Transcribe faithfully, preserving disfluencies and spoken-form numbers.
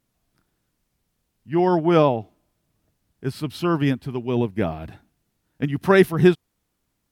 your will is subservient to the will of God. And you pray for His